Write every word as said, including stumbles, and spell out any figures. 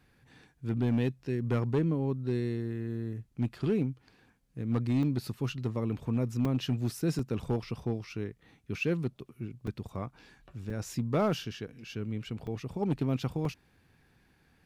ובאמת, בהרבה מאוד מקרים, מגיעים בסופו של דבר למכונת זמן שמבוססת על חור שחור שיושב בתוכה, והסיבה ששמים שם חור שחור, מכיוון שהחור